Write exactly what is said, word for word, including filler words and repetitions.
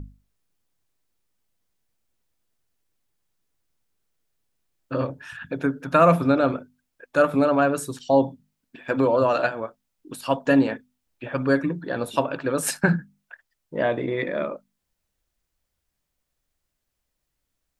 اه. انت أنت تعرف ان انا تعرف ان انا معايا بس اصحاب بيحبوا يقعدوا على قهوه، واصحاب تانية بيحبوا ياكلوا، يعني اصحاب اكل بس. يعني